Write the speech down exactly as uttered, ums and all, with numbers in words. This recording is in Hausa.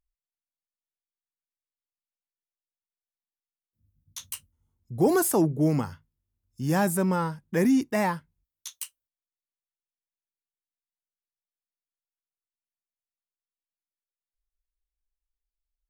Goma sau goma ya zama ɗari ɗaya.